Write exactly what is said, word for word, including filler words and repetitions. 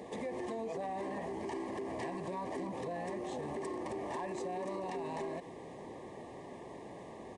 To get those eyes and the dark complexion, I just had a lie.